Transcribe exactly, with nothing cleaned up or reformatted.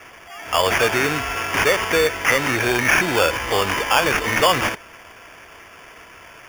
Außerdem Säfte, Handyhüllen, Schuhe und alles umsonst.